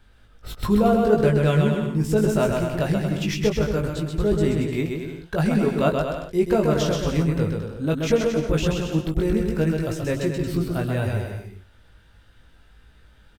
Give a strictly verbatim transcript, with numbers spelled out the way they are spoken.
स्थूलांत्र दंडाणू निसलसारखी काही विशिष्ट प्रकारची प्रजैविके काही लोकात एका वर्षापर्यंत लक्षण उपशम उत्प्रेरित करीत असल्याचे दिसून आले आहे.